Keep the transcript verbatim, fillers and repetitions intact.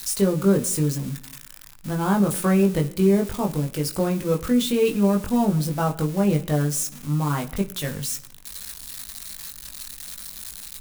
Still good, Susan. But I'm afraid the dear public is going to appreciate your poems about the way it does my pictures.